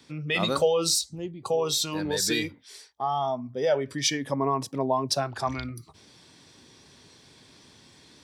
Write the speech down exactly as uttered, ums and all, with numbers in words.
Maybe Cause, maybe Cause soon. Yeah, we'll see. Um, but yeah, we appreciate you coming on. It's been a long time coming.